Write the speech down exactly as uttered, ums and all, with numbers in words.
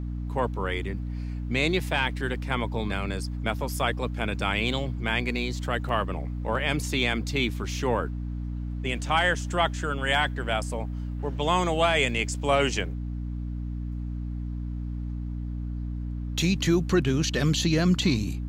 Incorporated manufactured a chemical known as methylcyclopentadienyl manganese tricarbonyl, or M C M T for short. The entire structure and reactor vessel were blown away in the explosion. T two produced M C M T,